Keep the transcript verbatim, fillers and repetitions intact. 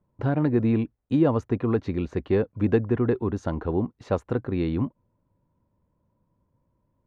സാധാരണഗതിയിൽ ഈ അവസ്ഥയ്ക്കുള്ള ചികിത്സയ്ക്ക് വിദഗ്ധരുടെ ഒരു സംഘവും ശസ്ത്രക്രിയയും